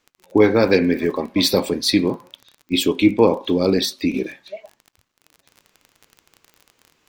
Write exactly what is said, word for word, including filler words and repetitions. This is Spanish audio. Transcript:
Juega de mediocampista ofensivo y su equipo actual es Tigre.